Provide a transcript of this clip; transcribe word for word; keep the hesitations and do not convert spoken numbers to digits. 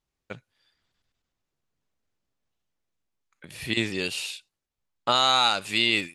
Vídeos. Ah, vídeos.